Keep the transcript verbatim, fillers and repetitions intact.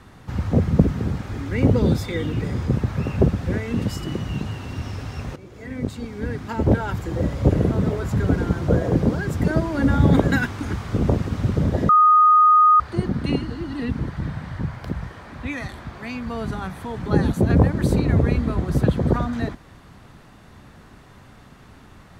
Rainbows here today. Very interesting. The energy really popped off today. I don't know what's going on, but what's going on? Look at that. Rainbows on full blast. I've never seen a rainbow with such prominent